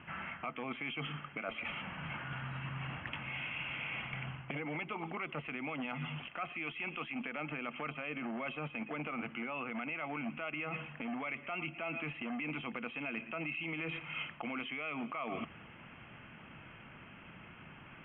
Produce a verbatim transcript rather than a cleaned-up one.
A todos ellos, gracias. En el momento que ocurre esta ceremonia, casi doscientos integrantes de la Fuerza Aérea Uruguaya se encuentran desplegados de manera voluntaria en lugares tan distantes y ambientes operacionales tan disímiles como la ciudad de Bukavu,